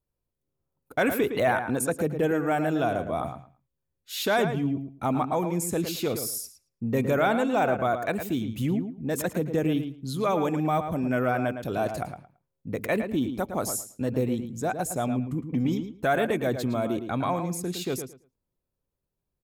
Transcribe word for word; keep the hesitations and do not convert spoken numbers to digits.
Ƙarfe ɗaya na tsakar daren ranar Laraba, sha biyu a ma'aunin Celsius. Daga ranar Laraba ƙarfe biyu na tsakar dare zuwa wani makon na ranar Talata, da ƙarfe takwas na dare za a samu ɗumi tare da gajimare a ma'aunin Celsius